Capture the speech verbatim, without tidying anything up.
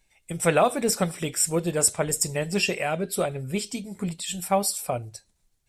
Im Verlaufe des Konflikts wurde das palästinensische Erbe zu einem wichtigen politischen Faustpfand.